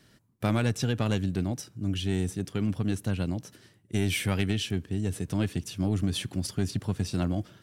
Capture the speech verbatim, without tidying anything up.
pas mal attiré par la ville de Nantes. Donc j'ai essayé de trouver mon premier stage à Nantes. Et je suis arrivé chez E P I il y a sept ans, effectivement, où je me suis construit aussi professionnellement